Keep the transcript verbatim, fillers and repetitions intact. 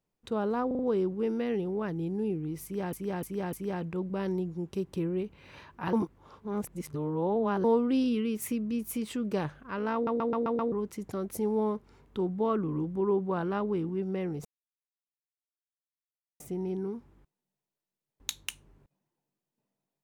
Ètò aláwọ̀ ewé mẹ́rin wà nínú ìrísí àti àdọ́gbanigun kékeré aláwọ̀ lọ́rọ̀ wà lórí ìrísí bíi ti ṣúgà aláwọ̀ títan tí wọ́n to bọ́ọ̀lù róbóróbó aláwọ̀ ewé mẹ́rin sí nínú.